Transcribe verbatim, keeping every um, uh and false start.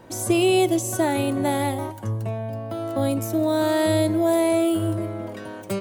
See the sign that points one way.